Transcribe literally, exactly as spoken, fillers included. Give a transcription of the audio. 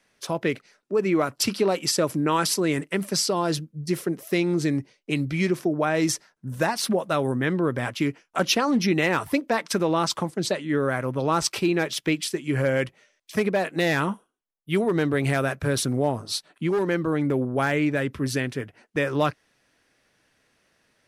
topic, whether you articulate yourself nicely and emphasize different things in, in beautiful ways, that's what they'll remember about you. I challenge you now. Think back to the last conference that you were at or the last keynote speech that you heard. Think about it now. You're remembering how that person was. You're remembering the way they presented. They're like